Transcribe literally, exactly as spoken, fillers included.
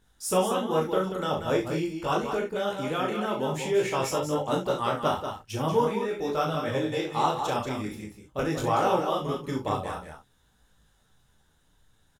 સમાન વર્તણૂકના ભયથી કાલિકટના ઈરાણીના વંશીય શાસનનો અંત આણતા ઝામોરીને પોતાના મહેલને આગ ચાંપી દીધી અને જ્વાળાઓમાં મૃત્યુ પામ્યા.